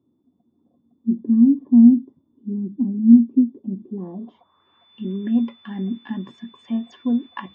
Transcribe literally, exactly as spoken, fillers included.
Guy thought he was a lunatic at large and made an unsuccessful attempt.